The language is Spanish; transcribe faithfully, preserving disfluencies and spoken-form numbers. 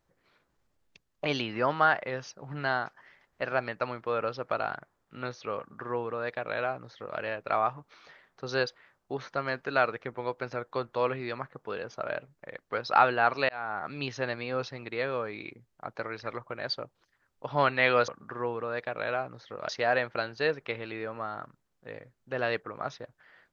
El idioma es una herramienta muy poderosa para nuestro rubro de carrera, nuestro área de trabajo. Entonces, justamente la verdad es que me pongo a pensar con todos los idiomas que podría saber. Eh, pues hablarle a mis enemigos en griego y aterrorizarlos con eso. O negociar rubro de carrera, nuestro negociar en francés, que es el idioma eh, de la diplomacia.